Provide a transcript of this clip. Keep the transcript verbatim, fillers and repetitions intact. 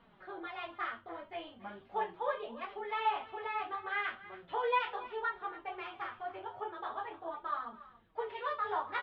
คือแมลงสาบตัวจริงคุณพูดอย่างเงี้ยทุเรศทุเรศมากๆทุเรศตรงที่ว่าพอมันเป็นแมลงสาบตัวจริงแล้วคุณมาบอกว่าเป็นตัวปลอมคุณคิดว่าตลกนะ